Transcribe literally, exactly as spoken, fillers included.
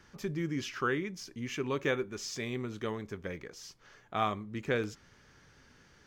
To do these trades, you should look at it the same as going to Vegas, um, because